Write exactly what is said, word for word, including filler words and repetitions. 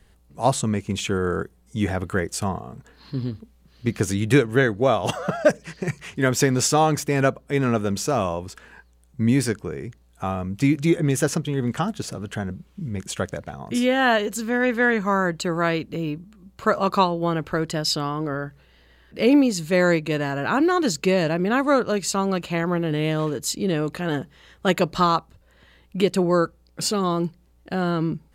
also making sure you have a great song. Mm-hmm. Because you do it very well. You know what I'm saying? The songs stand up in and of themselves musically. Um, do you, do you, I mean, is that something you're even conscious of, of trying to make strike that balance? Yeah, it's very, very hard to write a, pro, I'll call one a protest song, or Amy's very good at it. I'm not as good. I mean, I wrote like a song like Hammer and a Nail that's, you know, kind of like a pop get to work song. Um,